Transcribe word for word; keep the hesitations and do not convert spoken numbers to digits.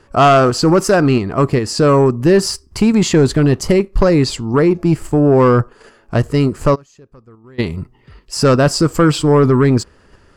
Uh, so what's that mean? Okay, so this T V show is going to take place right before, I think, Fellowship of the Ring. So that's the first Lord of the Rings.